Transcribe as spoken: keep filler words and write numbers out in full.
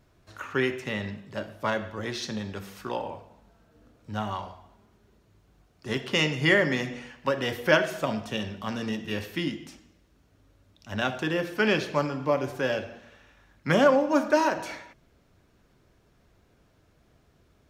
creating that vibration in the floor. Now, they can't hear me, but they felt something underneath their feet. And after they finished, one of the brothers said, "Man, what was that?"